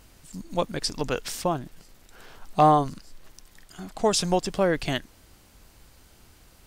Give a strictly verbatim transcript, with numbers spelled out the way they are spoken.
what makes it a little bit fun. Um, of course, in multiplayer, you can't